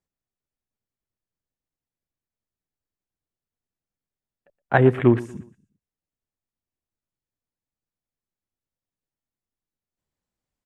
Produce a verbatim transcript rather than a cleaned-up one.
اي فلوس.